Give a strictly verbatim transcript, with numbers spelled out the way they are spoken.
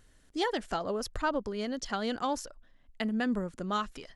The other fellow was probably an Italian also, and a member of the mafia.